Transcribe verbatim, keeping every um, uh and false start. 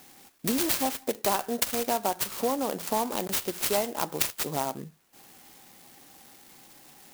Dieses Heft mit Datenträger war zuvor nur in Form eines speziellen Abos zu haben.